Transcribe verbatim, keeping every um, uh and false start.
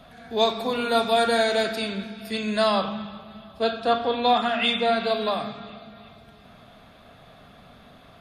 وكل ضلالة في النار فاتقوا الله عباد الله.